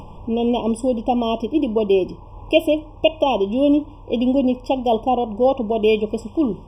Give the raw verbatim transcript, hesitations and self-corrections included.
nonna am soodi tamate ɗiɗi boɗeeje kese pettaade joni edi ngoni caggal carotte goto boɗeejo kese ful